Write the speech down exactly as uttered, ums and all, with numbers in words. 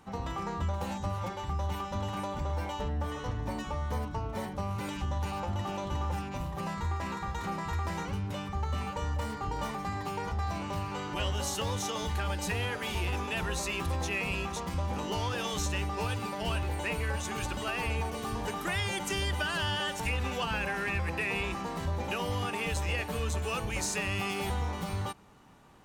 Social commentary, it never seems to change. The loyals stay pointing, pointing fingers, who's to blame? The great divide's getting wider every day. No one hears the echoes of what we say.